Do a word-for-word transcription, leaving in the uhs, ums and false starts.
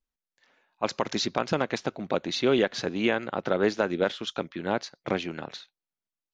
Els participants en aquesta competició hi accedien a través de diversos campionats regionals.